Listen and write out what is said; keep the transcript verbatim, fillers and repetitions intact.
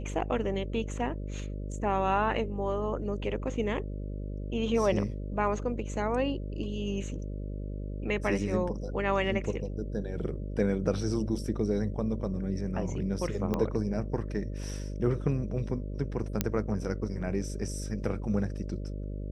pizza, ordené pizza, estaba en modo no quiero cocinar y dije, bueno, Sí, vamos con Pizza Hoy y sí, me sí, sí, es pareció importante. una buena Es elección. importante tener, tener, darse esos gusticos de vez en cuando cuando uno dice, Ay, no, hoy sí, no por estoy en mood de favor. cocinar, porque yo creo que un, un punto importante para comenzar a cocinar es, es entrar con buena actitud.